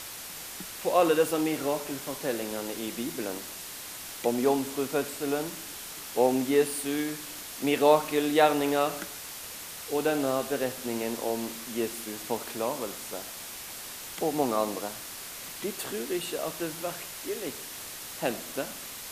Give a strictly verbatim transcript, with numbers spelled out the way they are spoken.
på alle disse mirakelfortellingene i Bibelen. Om jomfrufødselen, om Jesu mirakelgjerninger, og denne beretningen om Jesu forklarelse, og mange andre. De tror ikke at det virkelig hendte,